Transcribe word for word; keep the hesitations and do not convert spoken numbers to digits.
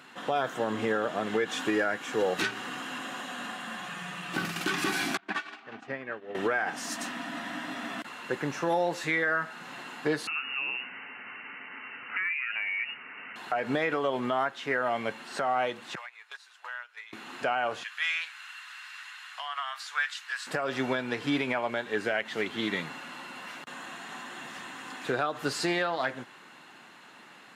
platform here on which the actual container will rest. The controls here, this I've made a little notch here on the side showing you this is where the dial should be. On off switch, this tells you when the heating element is actually heating. To help the seal, I can